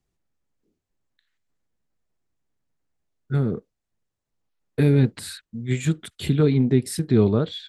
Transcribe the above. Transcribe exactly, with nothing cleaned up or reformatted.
Ha, evet, vücut kilo indeksi diyorlar.